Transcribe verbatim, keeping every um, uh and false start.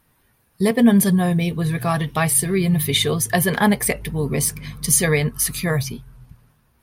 Lebanon's Anomi was regarded by Syrian officials as an unacceptable risk to Syrian security.